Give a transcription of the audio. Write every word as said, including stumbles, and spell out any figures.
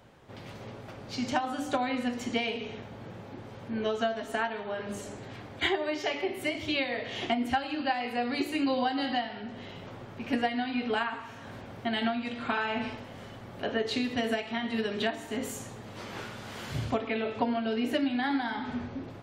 She tells the stories of today, and those are the sadder ones. I wish I could sit here and tell you guys every single one of them, because I know you'd laugh and I know you'd cry, but the truth is I can't do them justice. Porque lo, como lo dice mi nana,